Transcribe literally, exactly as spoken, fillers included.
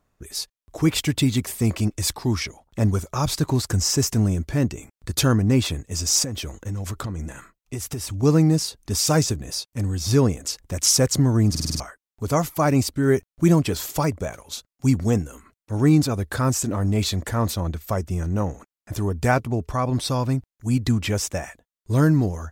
Quick strategic thinking is crucial, and with obstacles consistently impending, determination is essential in overcoming them. It's this willingness, decisiveness, and resilience that sets Marines apart. With our fighting spirit, we don't just fight battles, we win them. Marines are the constant our nation counts on to fight the unknown, and through adaptable problem solving, we do just that. Learn more